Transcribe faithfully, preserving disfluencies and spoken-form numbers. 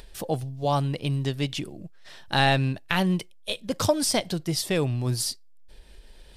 of one individual. Um, and it, the concept of this film was